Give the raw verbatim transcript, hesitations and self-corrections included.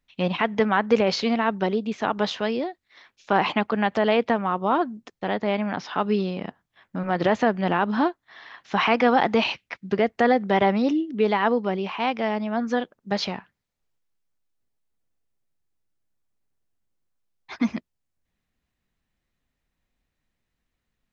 يعني حد معدي العشرين يلعب باليه دي صعبة شوية. فاحنا كنا تلاتة مع بعض، تلاتة يعني من أصحابي من المدرسة بنلعبها. فحاجة بقى ضحك بجد، تلات براميل بيلعبوا باليه، حاجة يعني منظر بشع.